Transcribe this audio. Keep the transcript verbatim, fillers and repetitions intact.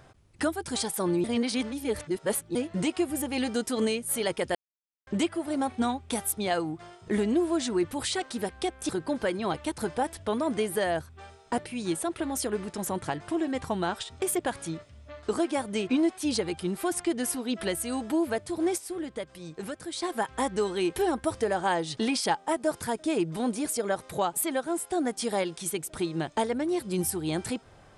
Quand votre chat s'ennuie, Renegade l'hiver de basquer. Dès que vous avez le dos tourné, c'est la catastrophe. Découvrez maintenant Cat's Meow, le nouveau jouet pour chat qui va captiver votre compagnon à quatre pattes pendant des heures. Appuyez simplement sur le bouton central pour le mettre en marche et c'est parti. Regardez, une tige avec une fausse queue de souris placée au bout va tourner sous le tapis. Votre chat va adorer, peu importe leur âge. Les chats adorent traquer et bondir sur leur proie. C'est leur instinct naturel qui s'exprime, à la manière d'une souris intrépide.